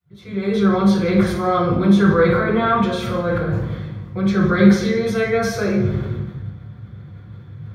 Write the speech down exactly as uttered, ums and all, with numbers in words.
Two days or once a day because we're on winter break right now, just for like a winter break series, I guess. I